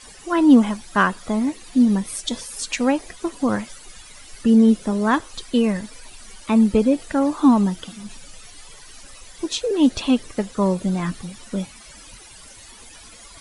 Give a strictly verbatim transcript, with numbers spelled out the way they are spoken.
When you have got there, you must just strike the horse beneath the left ear and bid it go home again. But you may take the golden apple with you.